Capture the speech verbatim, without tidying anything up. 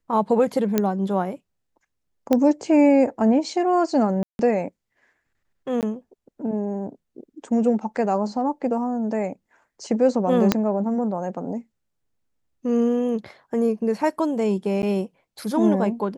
아, 버블티를 별로 안 좋아해? 버블티, 아니, 싫어하진 않는데, 응, 음, 종종 밖에 나가서 사 먹기도 하는데, 집에서 만들 응. 생각은 한 번도 안 해봤네. 음, 아니, 근데 살 건데 이게 두 종류가 음, 있거든?